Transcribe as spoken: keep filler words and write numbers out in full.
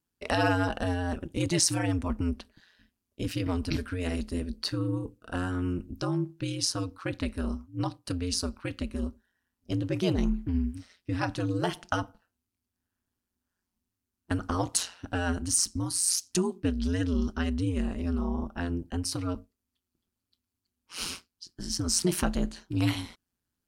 Uh, uh, it is very important, if you want to be creative, to um, don't be so critical, not to be so critical in the beginning. Mm. You have to let up and out uh, this most stupid little idea, you know, and, and sort of sniff at it. Yeah.